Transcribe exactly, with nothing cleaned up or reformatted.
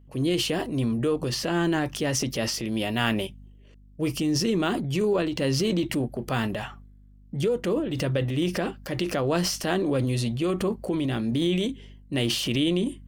kunyesha ni mdogo sana kiasi cha asilimia nane. Wiki nzima jua litazidi tu kupanda. Joto litabadilika katika wastani wa nyuzi joto kumi na mbili na ishirini